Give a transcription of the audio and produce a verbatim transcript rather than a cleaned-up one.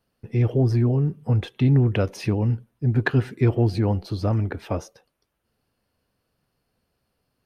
Erosion und Denudation im Begriff Erosion zusammengefasst.